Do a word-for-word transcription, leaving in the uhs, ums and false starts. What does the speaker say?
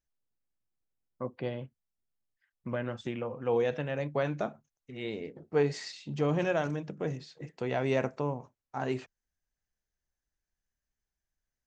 Ok, bueno, sí, lo, lo voy a tener en cuenta. Eh, pues yo generalmente pues estoy abierto a